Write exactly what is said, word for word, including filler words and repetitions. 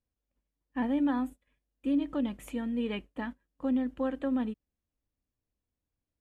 Además, tiene conexión directa con el puerto marítimo.